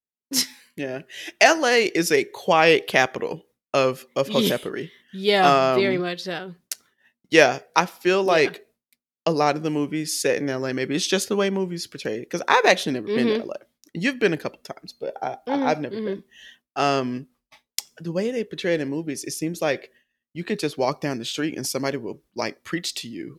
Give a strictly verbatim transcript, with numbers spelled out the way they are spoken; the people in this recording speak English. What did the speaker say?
Yeah. L A is a quiet capital of, of hotepery. Yeah, um, very much so. Yeah. I feel like yeah. a lot of the movies set in L A, maybe it's just the way movies portray it. Because I've actually never mm-hmm. been to L A. You've been a couple times, but I, mm-hmm. I've never mm-hmm. been. Um, the way they portray it in movies, it seems like you could just walk down the street and somebody will like preach to you